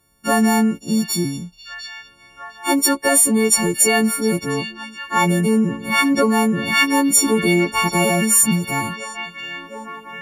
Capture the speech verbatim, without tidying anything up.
영안 이 기. 한쪽 가슴을 절제한 후에도 아내는 한동안 항암 치료를 받아야 했습니다.